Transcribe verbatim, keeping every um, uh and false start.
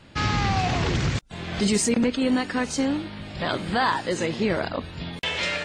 Did you see Mickey in that cartoon? Now that is a hero.